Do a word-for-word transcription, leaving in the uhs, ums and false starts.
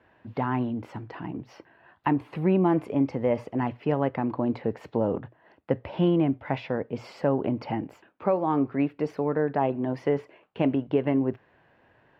dying sometimes. I'm three months into this and I feel like I'm going to explode. The pain and pressure is so intense. Prolonged grief disorder diagnosis can be given with